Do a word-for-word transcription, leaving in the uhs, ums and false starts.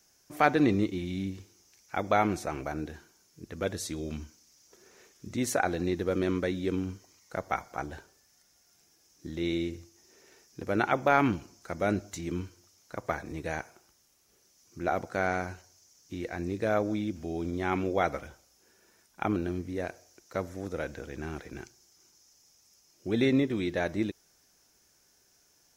Fadeni ni e agbam sangbande de bade si wum di sale ni de ba memba yim ka papala le le bana agbam ka bantim ka pa niga blabka i aniga wi bo nyam wadra amnan via ka vudra de rena rena wele ni de wi da dil